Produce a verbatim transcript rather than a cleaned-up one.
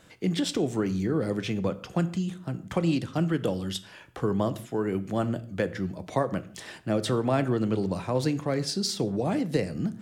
In just over a year, averaging about twenty-eight hundred dollars per month for a one-bedroom apartment. Now, it's a reminder we're in the middle of a housing crisis, so why then